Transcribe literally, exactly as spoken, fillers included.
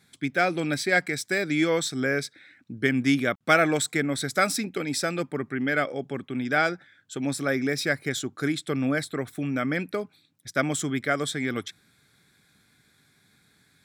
hospital, donde sea que esté, Dios les bendiga. Para los que nos están sintonizando por primera oportunidad, somos la Iglesia Jesucristo Nuestro Fundamento. Estamos ubicados en el